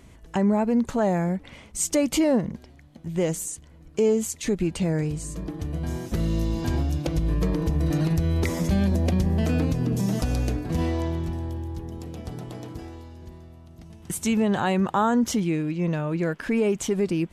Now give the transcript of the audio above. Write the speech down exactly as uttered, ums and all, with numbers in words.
I'm Robin Clare. Stay tuned. This is Tributaries. Stephen, I'm on to you. You know, your creativity